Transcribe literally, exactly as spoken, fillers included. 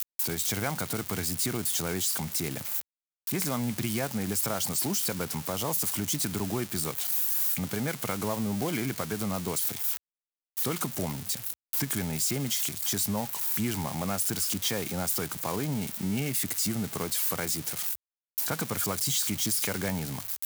то есть червям, которые паразитируют в человеческом теле. Если вам неприятно или страшно слушать об этом, пожалуйста, включите другой эпизод. Например, про головную боль или победу над оспой. Только помните, тыквенные семечки, чеснок, пижма, монастырский чай и настойка полыни неэффективны против паразитов, как и профилактические чистки организма.